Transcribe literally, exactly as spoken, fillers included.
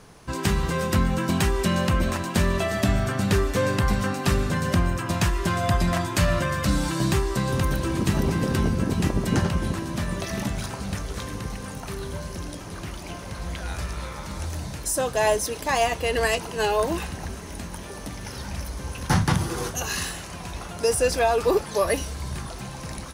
So guys, we're kayaking right now. This is Real Boat Boy.